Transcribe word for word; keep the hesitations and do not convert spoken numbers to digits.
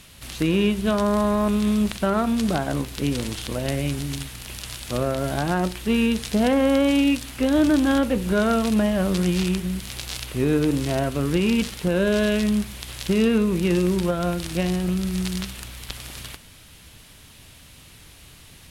She's on some battlefield slave. Perhaps she's taken another girl, married, to never return to you again.